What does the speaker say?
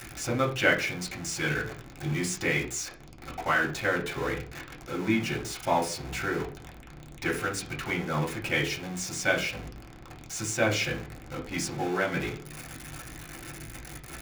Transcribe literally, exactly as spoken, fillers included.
Some objections consider the new states, acquired territory, allegiance false and true, difference between nullification and secession, secession, a peaceable remedy,